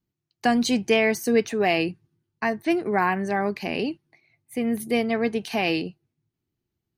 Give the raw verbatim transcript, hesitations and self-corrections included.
Don't you dare switch away. I think rhymes are okay, since they never decay.